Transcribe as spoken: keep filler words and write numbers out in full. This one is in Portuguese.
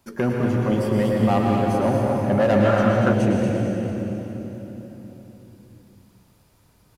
campos de conhecimento na aplicação é meramente indicativo.